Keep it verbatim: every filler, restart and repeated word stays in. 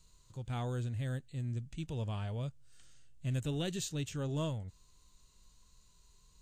power is inherent in the people of Iowa, and that the legislature alone